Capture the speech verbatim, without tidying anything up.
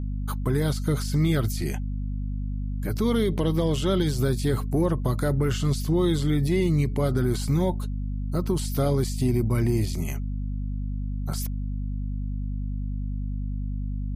к плясках смерти, которые продолжались до тех пор, пока большинство из людей не падали с ног от усталости или болезни.